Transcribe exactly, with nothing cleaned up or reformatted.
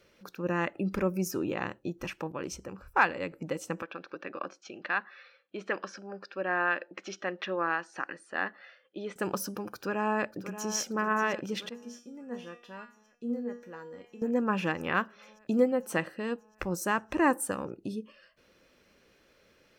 które improwizuje i też powoli się tym chwalę, jak widać na początku tego odcinka. Jestem osobą, która gdzieś tańczyła salsę i jestem osobą, która, która gdzieś ma gdzieś jeszcze jakieś inne rzeczy, inne plany, inne marzenia, inne cechy poza pracą. I